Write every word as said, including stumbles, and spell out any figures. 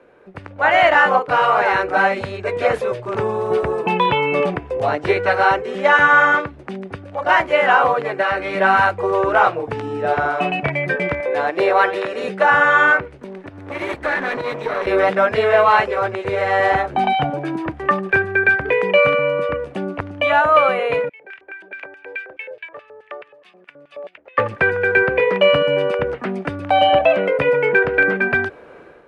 Marera gokawa yangai gake sukuru Wanjita gandia Mukajera onye ndagira kura mubira Nani wandirika Ndirika nani Niwe ndo niwe wanyonirie Ya oe